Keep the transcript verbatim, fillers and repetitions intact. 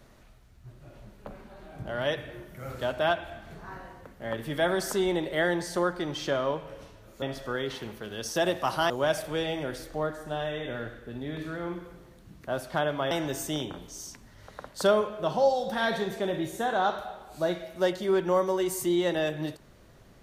All right? Got that? All right, if you've ever seen an Aaron Sorkin show, inspiration for this, set it behind the West Wing or Sports Night or the newsroom. That's kind of my behind the scenes. So the whole pageant's going to be set up like, like you would normally see in a